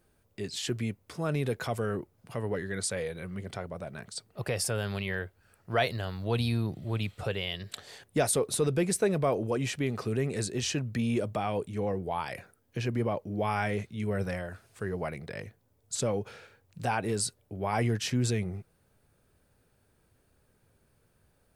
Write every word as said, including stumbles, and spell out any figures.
it should be plenty to cover cover what you're going to say, and, and we can talk about that next. Okay, so then when you're writing them, what do you what do you put in? Yeah, so so the biggest thing about what you should be including is it should be about your why. It should be about why you are there for your wedding day. So that is why you're choosing